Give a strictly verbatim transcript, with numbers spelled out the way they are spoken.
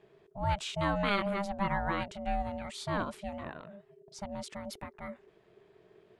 Which no man has a better right to do than yourself, you know, said Mister Inspector.